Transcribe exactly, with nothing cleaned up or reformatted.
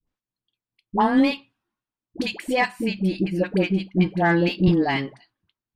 Only Qixia City is located entirely inland.